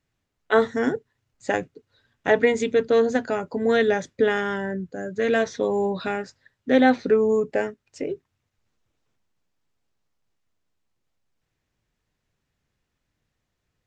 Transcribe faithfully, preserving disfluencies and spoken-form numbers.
Ajá, exacto. Al principio todo se sacaba como de las plantas, de las hojas, de la fruta, ¿sí?